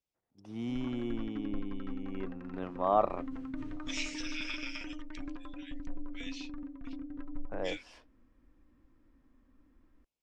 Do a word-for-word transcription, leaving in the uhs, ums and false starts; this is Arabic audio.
دينمارك. ماشي. ماشي.